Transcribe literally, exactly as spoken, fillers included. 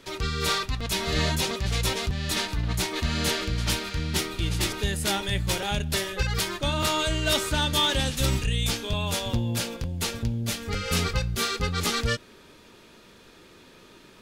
Quisiste a mejorarte con los amores de un rico.